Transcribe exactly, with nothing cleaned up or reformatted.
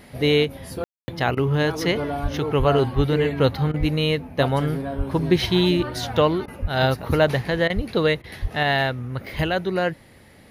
চালু হয়েছে। শুক্রবার উদ্বোধনের প্রথম দিনে তেমন খুব বেশি স্টল খোলা দেখা যায়নি, তবে খেলাধুলার